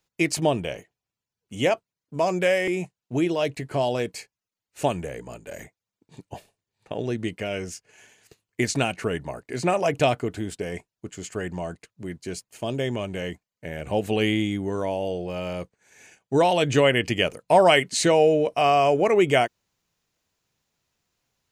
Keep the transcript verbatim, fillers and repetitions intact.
It's Monday. Yep, Monday. We like to call it Fun Day Monday. Only because it's not trademarked. It's not like Taco Tuesday, which was trademarked. We just Fun Day Monday, and hopefully we're all uh, we're all enjoying it together. All right, so uh, what do we got?